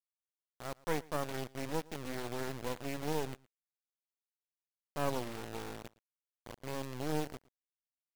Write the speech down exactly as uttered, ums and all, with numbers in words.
I pray, Father, as we look into your word, what we will follow your word. Amen. Lord,